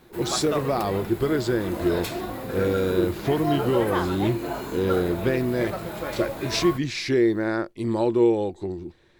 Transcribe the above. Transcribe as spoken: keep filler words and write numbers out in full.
Osservavo che per esempio eh, Formigoni eh, venne, cioè, uscì di scena in modo